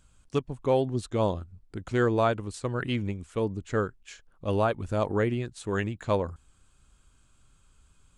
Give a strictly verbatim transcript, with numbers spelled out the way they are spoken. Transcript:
The lip of gold was gone. The clear light of a summer evening filled the church, a light without radiance or any color.